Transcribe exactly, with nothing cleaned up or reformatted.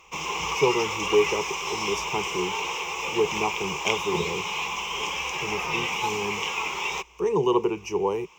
children who wake up in this country with nothing every day. And if we can bring a little bit of joy